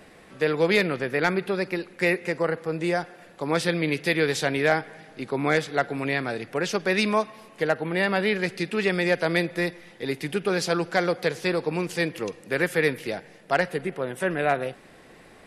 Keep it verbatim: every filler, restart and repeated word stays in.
del Gobierno, desde el ámbito de que, que, que correspondía, como es el Ministerio de Sanidad y como es la Comunidad de Madrid. Por eso pedimos que la Comunidad de Madrid restituya inmediatamente el Instituto de Salud Carlos tercero como un centro de referencia para este tipo de enfermedades.